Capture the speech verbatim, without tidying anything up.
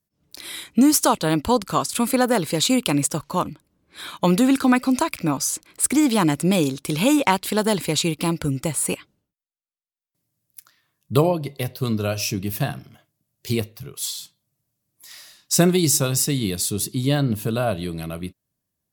Nu startar en podcast från Philadelphia kyrkan i Stockholm. Om du vill komma i kontakt med oss, skriv gärna ett mejl till hej at philadelphiakyrkan punkt se. Dag etthundratjugofem. Petrus. Sen visade sig Jesus igen för lärjungarna vid